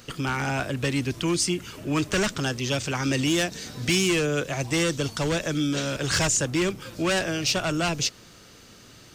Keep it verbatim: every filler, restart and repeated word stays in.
مع البريد التونسي، وانطلقنا ديجا في العملية بإعداد القوائم الخاصة بهم، وإن شاء الله